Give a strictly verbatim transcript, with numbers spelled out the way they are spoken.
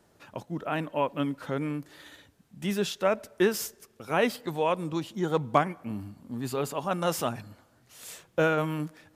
auch gut einordnen können. Diese Stadt ist reich geworden durch ihre Banken. Wie soll es auch anders sein? Ähm,